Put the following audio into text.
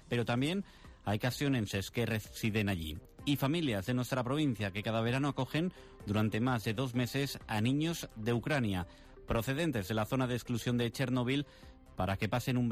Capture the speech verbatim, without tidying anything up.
pero también hay casionenses que residen allí y familias de nuestra provincia que cada verano acogen durante más de dos meses a niños de Ucrania procedentes de la zona de exclusión de Chernóbil para que pasen un